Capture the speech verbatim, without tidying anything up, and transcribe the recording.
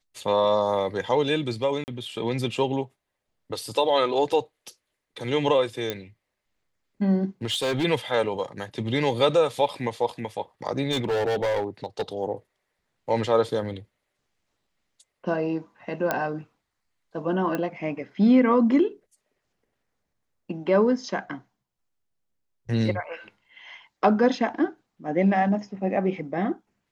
فبيحاول يلبس بقى ويلبس وينزل شغله. بس طبعا القطط كان ليهم رأي تاني، مم. مش سايبينه في حاله بقى، معتبرينه غدا فخم فخم فخم، قاعدين يجروا وراه بقى ويتنططوا وراه، هو مش عارف يعمل ايه. طيب حلو قوي. طب انا اقول لك حاجة، في راجل اتجوز شقة، ايه امم رأيك؟ أجر شقة بعدين لقى نفسه فجأة بيحبها،